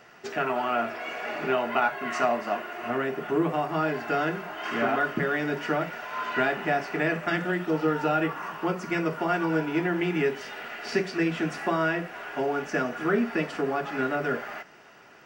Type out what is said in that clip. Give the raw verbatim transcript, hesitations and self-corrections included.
Kind of want to, you know, back themselves up. All right, the brouhaha is done. Yeah. Mark Perry in the truck. Brad Cascadet, I'm Rico Zorzati. Once again, the final in the intermediates. Six Nations five, Owen Sound three. Thanks for watching another